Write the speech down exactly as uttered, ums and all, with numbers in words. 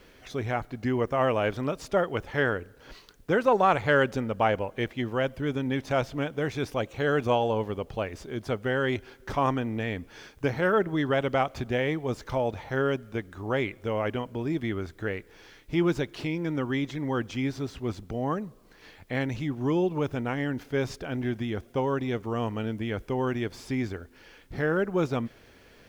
actually have to do with our lives. And let's start with Herod. There's a lot of Herods in the Bible. If you've read through the New Testament, there's just like Herods all over the place. It's a very common name. The Herod we read about today was called Herod the Great, though I don't believe he was great. He was a king in the region where Jesus was born, and he ruled with an iron fist under the authority of Rome and in the authority of Caesar. Herod was a